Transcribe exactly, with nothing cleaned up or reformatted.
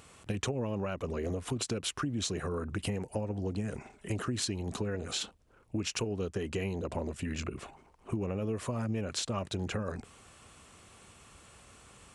They tore on rapidly, and the footsteps previously heard became audible again, increasing in clearness, which told that they gained upon the fugitive, who in another five minutes stopped and turned.